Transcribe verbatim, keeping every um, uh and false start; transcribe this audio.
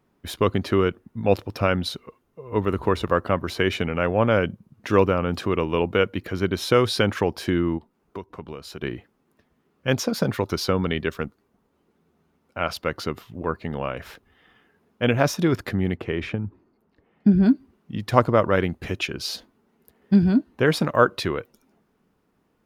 We've spoken to it multiple times over the course of our conversation, and I want to drill down into it a little bit because it is so central to book publicity and so central to so many different aspects of working life. And it has to do with communication. Mm-hmm. You talk about writing pitches. Mm-hmm. There's an art to it.